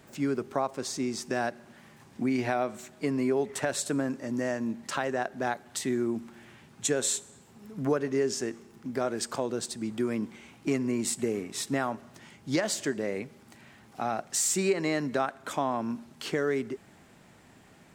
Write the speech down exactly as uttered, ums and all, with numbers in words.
a few of the prophecies that we have in the Old Testament and then tie that back to just what it is that God has called us to be doing in these days. Now, yesterday, uh, C N N dot com carried